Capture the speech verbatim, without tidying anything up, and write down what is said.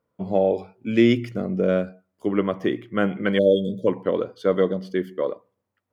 har liknande problematik. Men, men jag har ingen koll på det, så jag vågar inte stifta på det.